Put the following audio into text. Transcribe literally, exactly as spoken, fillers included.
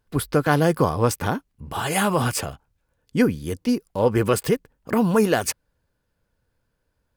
पुस्तकालयको अवस्था भयावह छ। यो यति अव्यवस्थित र मैला छ।